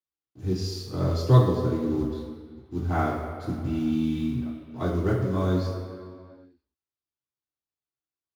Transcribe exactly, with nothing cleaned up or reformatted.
his uh, struggles that he would would have to be either recognized